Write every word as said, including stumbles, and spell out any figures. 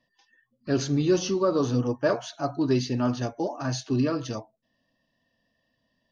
Els millors jugadors europeus acudeixen al Japó a estudiar el joc.